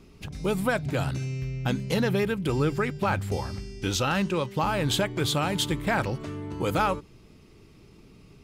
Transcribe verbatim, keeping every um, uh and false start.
with VetGun, an innovative delivery platform designed to apply insecticides to cattle without